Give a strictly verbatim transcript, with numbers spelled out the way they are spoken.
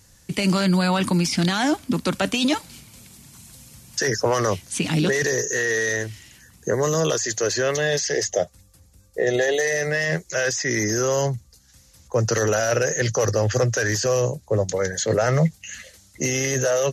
Tengo de nuevo al comisionado, doctor Patiño. Sí, cómo no. Sí, ahí lo... Mire, eh, digámoslo, la situación es esta. El E L N ha decidido controlar el cordón fronterizo colombo-venezolano y dado